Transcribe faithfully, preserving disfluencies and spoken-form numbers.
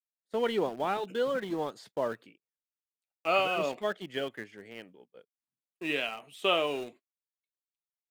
So what do you want, Wild Bill, or do you want Sparky? Uh, Sparky Joker's your handle, but... Yeah, so...